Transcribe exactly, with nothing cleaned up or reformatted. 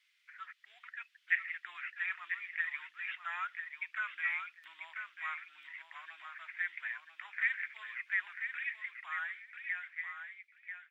Essas públicas, nesses dois temas, no interior do Estado e também no nosso espaço municipal, na nossa Assembleia. Então, esses foram os temas principais que a gente...